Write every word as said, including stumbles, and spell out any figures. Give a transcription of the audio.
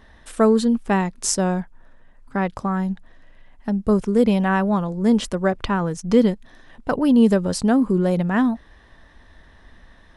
"Frozen fact, sir," cried Klein. "And both Liddy and I want to lynch the reptile as did it, but we neither of us know who laid him out."